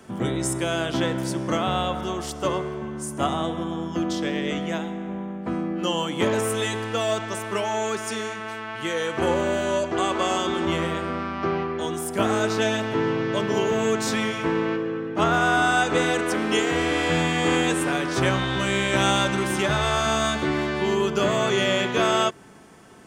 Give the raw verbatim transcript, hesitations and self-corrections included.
Выскажет всю правду, что стал лучше я. Но если кто-то спросит его обо мне, он скажет, он лучший, поверьте мне. Зачем мы о друзьях худое говорим?